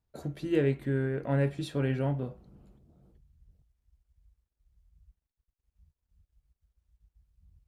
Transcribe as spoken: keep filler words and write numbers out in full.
accroupi avec euh, en appui sur les jambes.